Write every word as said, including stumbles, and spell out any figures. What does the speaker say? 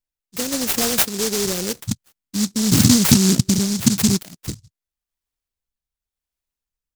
Ja no mostrava somriure irònic i apareixia per raons d'autoritat.